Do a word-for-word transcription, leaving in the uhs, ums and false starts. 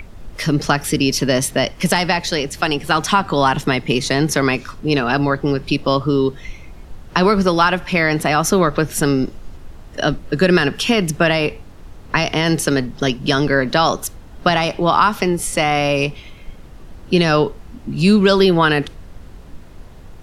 complexity to this that, because I've actually, it's funny because I'll talk to a lot of my patients or my, you know, I'm working with people who, I work with a lot of parents. I also work with some, a, a good amount of kids, but I, I, and some like younger adults, but I will often say, you know, you really want to